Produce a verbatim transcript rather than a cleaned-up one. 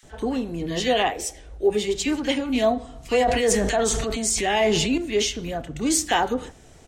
Em Minas Gerais. O objetivo da reunião foi apresentar os potenciais de investimento do Estado